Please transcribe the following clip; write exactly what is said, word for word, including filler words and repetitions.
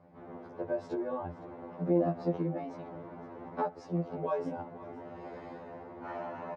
for the rest of your life. It'll be absolutely amazing. Absolutely. Why is that?